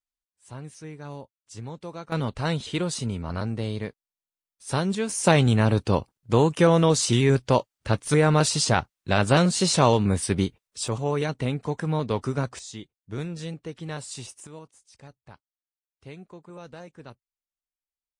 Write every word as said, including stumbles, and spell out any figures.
山水画を地元画家の丹博に学んでいる。さんじゅっさいになると、同郷の師友と、辰山使者、羅山使者を結び、書法や篆刻も独学し、文人的な資質を培った。篆刻は大工だ。